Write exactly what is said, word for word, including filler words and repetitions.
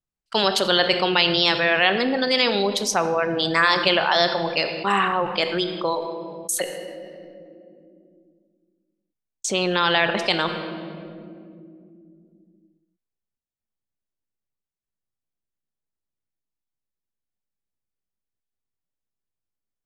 como chocolate con vainilla, pero realmente no tiene mucho sabor ni nada que lo haga como que, wow, qué rico. Sí, sí, no, la verdad es que no.